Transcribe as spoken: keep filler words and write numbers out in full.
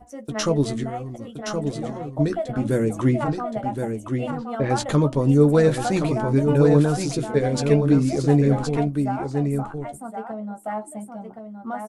The troubles of your own, the troubles of your own, admit to be very grievous, to be very grievous. There has come upon your way of thinking that no one else's affairs can be of any importance, can be of any importance.